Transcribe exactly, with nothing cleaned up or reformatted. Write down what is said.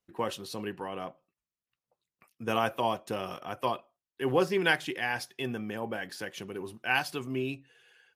question that somebody brought up that I thought uh, I thought it wasn't even actually asked in the mailbag section, but it was asked of me